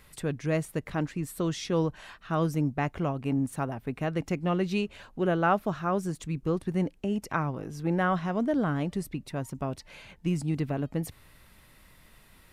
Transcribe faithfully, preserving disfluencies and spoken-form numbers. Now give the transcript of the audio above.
to address the country's social housing backlog in South Africa. The technology will allow for houses to be built within eight hours. We now have on the line to speak to us about these new developments